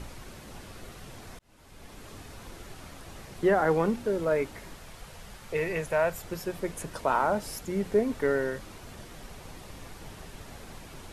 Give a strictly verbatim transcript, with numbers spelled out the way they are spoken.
Yeah, I wonder, like, i- is that specific to class, do you think? Or